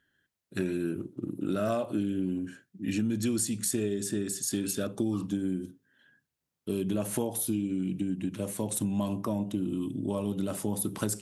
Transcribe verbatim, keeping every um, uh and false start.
Euh, là, euh, je me dis aussi que c'est c'est c'est c'est à cause de euh, de la force euh, de, de de la force manquante euh, ou alors de la force presque